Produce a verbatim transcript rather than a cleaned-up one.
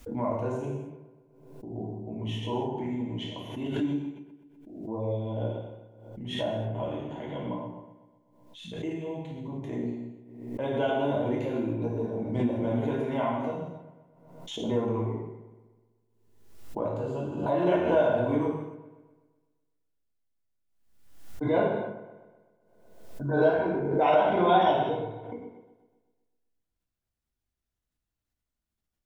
معتزي ومش أوروبي ومش أفريقي ومش عارف عليك حاجة ما مش إيه ممكن يكون تاني. ده ده أمريكا من أمريكا اللاتينية عامة الشمالية والجنوبية. واعتزل. هل لعب ده أجويرو؟ بجد؟ ده ده ده على أي واحد